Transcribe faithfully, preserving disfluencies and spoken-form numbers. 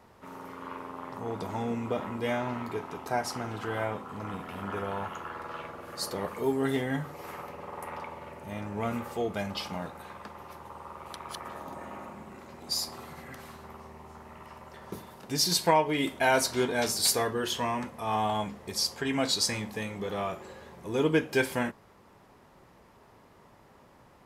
Hold the home button down, get the task manager out, let me end it all. Start over here and run full benchmark. This is probably as good as the Starburst ROM. Um, it's pretty much the same thing, but uh, a little bit different.